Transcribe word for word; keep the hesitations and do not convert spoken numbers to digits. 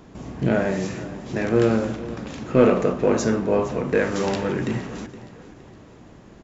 I never heard of the poison ball for damn long already